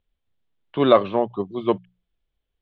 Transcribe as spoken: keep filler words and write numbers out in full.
Tout l'argent que vous